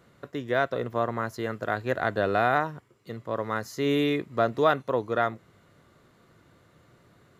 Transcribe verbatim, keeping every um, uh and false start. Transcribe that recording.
ketiga atau informasi yang terakhir adalah informasi bantuan program